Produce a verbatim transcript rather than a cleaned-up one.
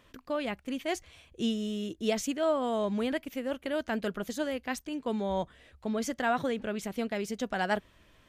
y actrices y, y ha sido muy enriquecedor, creo, tanto el proceso de casting como, como ese trabajo de improvisación que habéis hecho para dar